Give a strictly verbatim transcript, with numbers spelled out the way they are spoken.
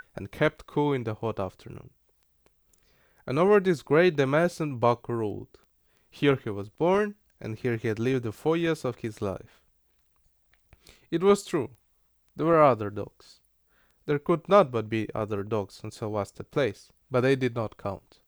and kept cool in the hot afternoon. And over this great demesne Buck ruled. Here he was born, and here he had lived the four years of his life. It was true. There were other dogs. There could not but be other dogs on Sylvester Place, but they did not count.